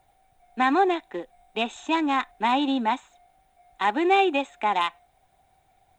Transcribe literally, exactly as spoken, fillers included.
まもなく列車が参ります。危ないですから。